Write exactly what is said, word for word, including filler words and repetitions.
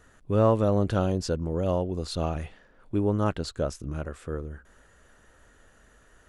"Well, Valentine," said Morrel with a sigh, "we will not discuss the matter further."